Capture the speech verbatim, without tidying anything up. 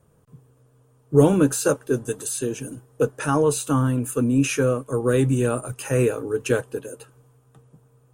Rome accepted the decision, but Palestine, Phoenicia, Arabia, Achaia rejected it.